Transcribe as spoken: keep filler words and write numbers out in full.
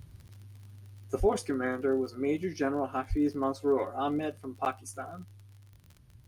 The force commander was Major General Hafiz Masroor Ahmed from Pakistan.